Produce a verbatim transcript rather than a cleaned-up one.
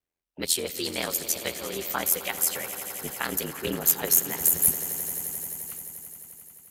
Mature females are typically phytogastric and found in queenless host nests.